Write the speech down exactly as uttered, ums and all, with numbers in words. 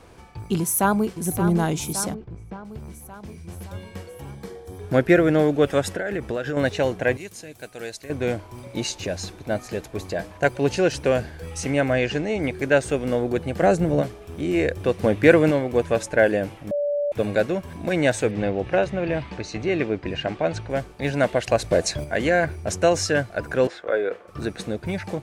или самый запоминающийся? Мой первый Новый год в Австралии положил начало традиции, которой я следую и сейчас, пятнадцать лет спустя. Так получилось, что семья моей жены никогда особо Новый год не праздновала, и тот мой первый Новый год в Австралии в том году мы не особенно его праздновали, посидели, выпили шампанского, и жена пошла спать. А я остался, открыл свою записную книжку